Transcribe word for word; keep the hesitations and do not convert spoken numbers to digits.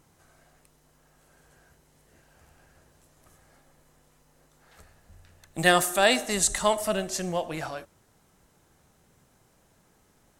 Now, faith is confidence in what we hope.